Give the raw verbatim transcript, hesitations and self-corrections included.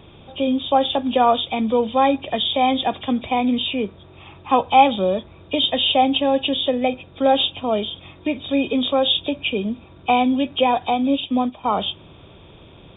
for some dogs and provide a sense of companionship. However, it's essential to select plush toys with free infrastructure and without any small parts.